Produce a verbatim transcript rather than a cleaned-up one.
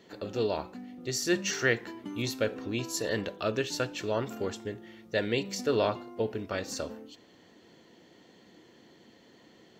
of the lock. This is a trick used by police and other such law enforcement that makes the lock open by itself.